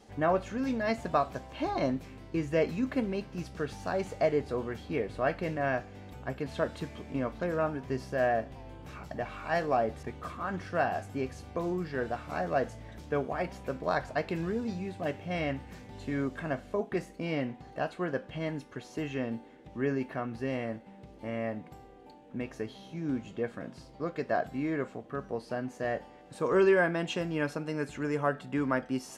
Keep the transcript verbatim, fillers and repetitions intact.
Now what's really nice about the pen is that you can make these precise edits over here. So I can uh, I can start to you know play around with this uh, the highlights, the contrast, the exposure, the highlights, the whites, the blacks. I can really use my pen to kind of focus in. That's where the pen's precision really comes in and makes a huge difference. Look at that beautiful purple sunset. So earlier I mentioned, you know, something that's really hard to do might be